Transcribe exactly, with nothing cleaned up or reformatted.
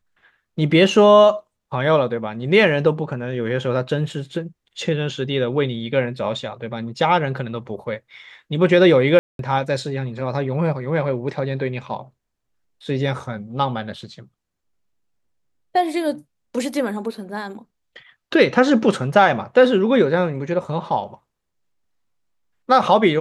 你别说朋友了，对吧？你恋人都不可能，有些时候他真是真切身实地的为你一个人着想，对吧？你家人可能都不会。你不觉得有一个人他在世界上，你知道他永远永远会无条件对你好，是一件很浪漫的事情吗？但是这个不是基本上不存在吗？对，它是不存在嘛。但是如果有这样的，你不觉得很好吗？那好比